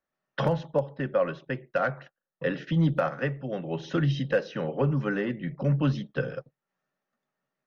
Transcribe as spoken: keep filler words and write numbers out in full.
Transportée par le spectacle, elle finit par répondre aux sollicitations renouvelées du compositeur.